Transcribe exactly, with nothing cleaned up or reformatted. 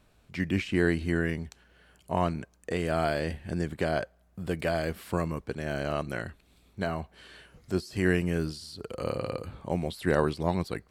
judiciary hearing on A I, and they've got the guy from OpenAI on there. Now, this hearing is uh, almost three hours long. It's like